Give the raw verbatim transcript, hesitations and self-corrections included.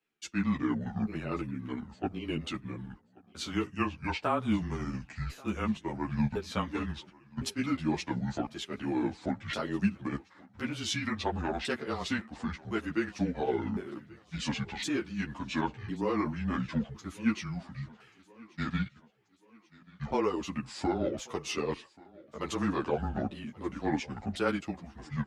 spillet derude med Hertingen fra den ene ende til den anden. Altså, jeg, jeg, jeg startede jo med Keith Hansen og var lige ude på de samme gange. Men spillede de også derude faktisk, og det var jo folk, de sang jo vildt med. Jeg vil til sige den samme her også. Jeg har set på Facebook, at vi begge to har øh, vist os interesseret i en koncert i Royal Arena i to tusind og fireogtyve, fordi ja, de, de holder jo sådan en fyrre års koncert. At man så vil være gammel, når de, når de holder sådan en koncert i to tusind og fire.